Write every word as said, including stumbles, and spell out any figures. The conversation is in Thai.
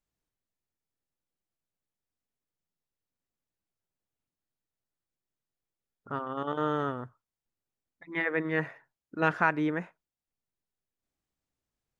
อ๋อเป็นไงเป็นไงราคาดีไหม